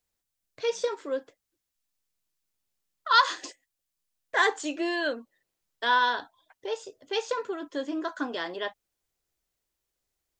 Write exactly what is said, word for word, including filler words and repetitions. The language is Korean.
패션 프루트. 아, 나 지금 나 패시, 패션 프루트 생각한 게 아니라